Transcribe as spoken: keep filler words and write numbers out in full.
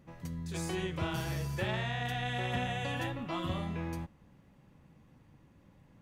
to see my dad.